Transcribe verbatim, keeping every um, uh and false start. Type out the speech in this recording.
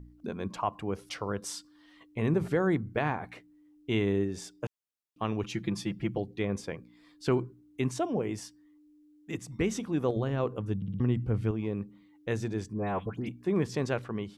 and then topped with turrets. And in the very back is a on which you can see people dancing. So in some ways, it's basically the layout of the Germany Pavilion as it is now. But the thing that stands out for me